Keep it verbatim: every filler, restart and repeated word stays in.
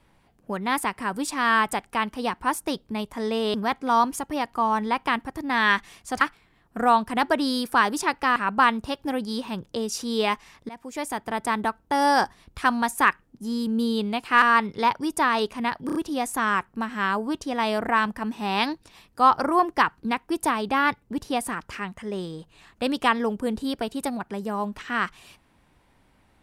หัวหน้าสาขาวิชาจัดการขยะพลาสติกในทะเลแวดล้อมทรัพยากรและการพัฒนาสถารองคณบดีฝ่ายวิชาการสถาบันเทคโนโลยีแห่งเอเชียและผู้ช่วยศาสตราจารย์ดร.ธรรมศักดิ์ยีมีนนะคะและวิจัยคณะวิทยาศาสตร์มหาวิทยาลัยรามคำแหงก็ร่วมกับนักวิจัยด้านวิทยาศาสตร์ทางทะเลได้มีการลงพื้นที่ไปที่จังหวัดระยองค่ะ